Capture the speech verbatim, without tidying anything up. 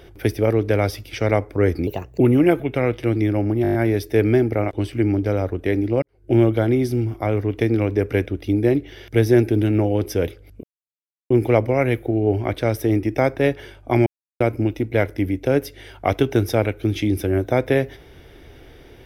Festivalul de la Sighișoara Proetnic. Uniunea Culturală Tinerilor din România este membra Consiliului Mondial al Rutenilor, un organism al rutenilor de pretutindeni, prezent în nouă țări. În colaborare cu această entitate am organizat multiple activități, atât în țară cât și în străinătate,